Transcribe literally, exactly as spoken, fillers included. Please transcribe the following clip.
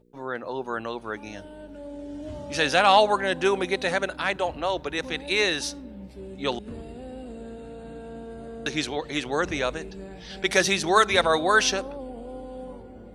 over and over and over again. You say, is that all we're going to do when we get to heaven? I don't know, but if it is, you'll he's he's worthy of it, because he's worthy of our worship.